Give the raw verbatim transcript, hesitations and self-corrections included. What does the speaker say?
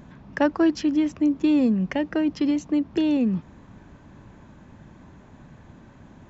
Какой чудесный день, какой чудесный пень.